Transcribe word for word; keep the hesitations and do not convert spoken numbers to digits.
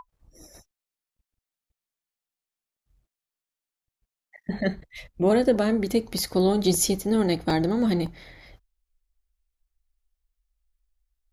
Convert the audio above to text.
Bu arada ben bir tek psikoloğun cinsiyetine örnek verdim ama hani